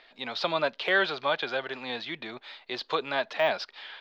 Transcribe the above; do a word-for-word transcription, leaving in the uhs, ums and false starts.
you know, someone that cares as much as evidently as you do is put in that task.